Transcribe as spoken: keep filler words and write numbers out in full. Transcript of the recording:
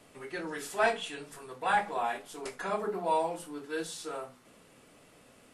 We get a reflection from the black light, so we covered the walls with this uh,